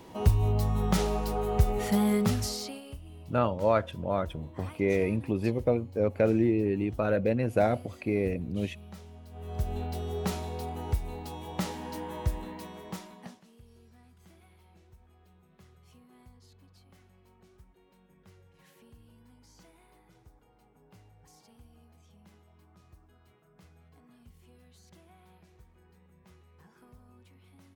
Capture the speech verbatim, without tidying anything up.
Não, ótimo, ótimo, porque inclusive eu quero, eu quero lhe, lhe parabenizar, porque nos...